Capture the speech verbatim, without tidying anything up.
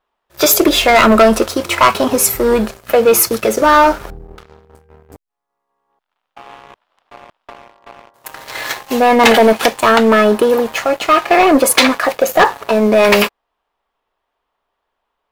Just to be sure, I'm going to keep tracking his food for this week as well. And then I'm going to put down my daily chore tracker. I'm just going to cut this up and then